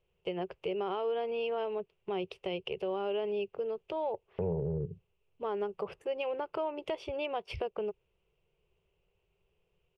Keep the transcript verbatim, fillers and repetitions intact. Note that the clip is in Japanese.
てなくて、まあ、アウラにはも、まあ、行きたいけど、アウラに行くのと、うんうん、まあなんか普通にお腹を満たしに、まあ、近くの